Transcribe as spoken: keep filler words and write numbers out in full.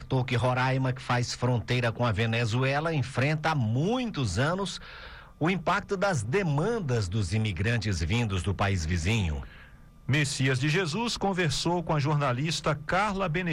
porque Roraima, que faz fronteira com a Venezuela, enfrenta há muitos anos o impacto das demandas dos imigrantes vindos do país vizinho. Messias de Jesus conversou com a jornalista Carla Benedito.